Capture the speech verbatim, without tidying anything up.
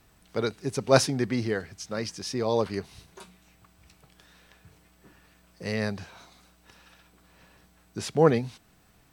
But it, it's a blessing to be here. It's nice to see all of you. And this morning,